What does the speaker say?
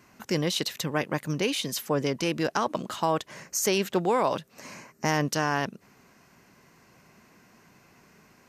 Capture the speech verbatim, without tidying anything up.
the initiative to write recommendations for their debut album called Save the World. And uh,